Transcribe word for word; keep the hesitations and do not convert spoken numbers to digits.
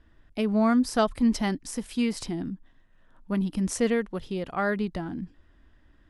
A warm self-content suffused him when he considered what he had already done.